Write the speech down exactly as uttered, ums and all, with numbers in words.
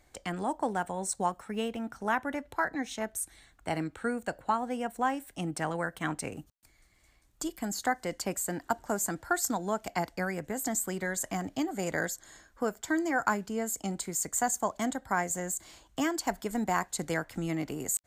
and local levels while creating collaborative partnerships that improve the quality of life in Delaware County. Deconstructed takes an up-close and personal look at area business leaders and innovators who have turned their ideas into successful enterprises and have given back to their communities.